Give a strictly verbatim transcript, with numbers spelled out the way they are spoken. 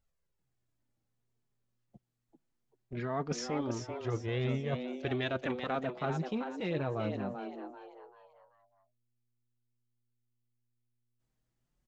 Jogo sim, mano. Joguei a primeira temporada quase que inteira lá, mano.